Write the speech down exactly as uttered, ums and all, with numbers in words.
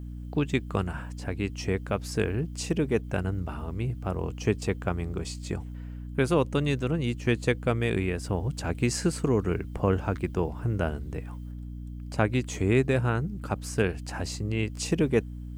꾸짖거나 자기 죄값을 치르겠다는 마음이 바로 죄책감인 것이지요. 그래서 어떤 이들은 이 죄책감에 의해서 자기 스스로를 벌하기도 한다는데요. 자기 죄에 대한 값을 자신이 치르겠다